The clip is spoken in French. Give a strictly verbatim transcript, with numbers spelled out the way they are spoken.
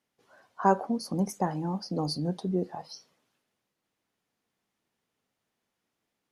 raconte son expérience dans une autobiographie.